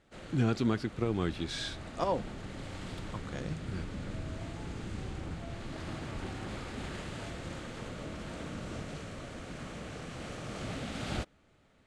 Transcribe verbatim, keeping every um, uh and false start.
De auto maakt ook promootjes. Oh, oké. Okay. Ja.